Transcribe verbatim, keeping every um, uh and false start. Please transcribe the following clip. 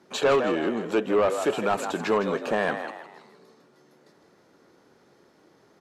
tell you that you are fit enough to join the camp.